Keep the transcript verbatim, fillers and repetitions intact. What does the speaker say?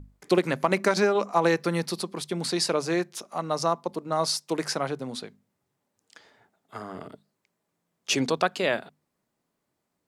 tolik nepanikařil, ale je to něco, co prostě musí srazit a na západ od nás tolik srážet nemusí. A čím to tak je?